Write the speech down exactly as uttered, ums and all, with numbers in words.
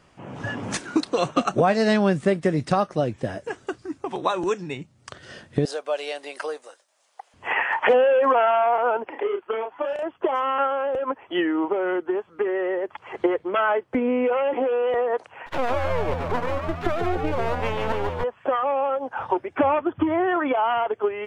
Why did anyone think that he talked like that? But why wouldn't he? Here's our buddy Andy in Cleveland. Hey, Ron, it's the first time you've heard this bit. It might be a hit. Hey, who's this crazy movie with this song? Hope he calls us periodically.